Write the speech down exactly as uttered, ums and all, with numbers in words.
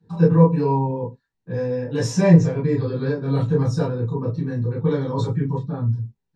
proprio eh, l'essenza, capito, delle, dell'arte marziale, del combattimento, che è quella che è la cosa più importante.